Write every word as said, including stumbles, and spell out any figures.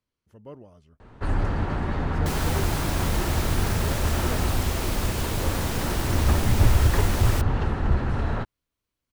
for Budweiser.